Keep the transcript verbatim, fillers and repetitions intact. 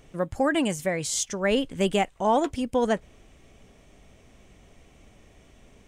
The reporting is very straight. They get all the people that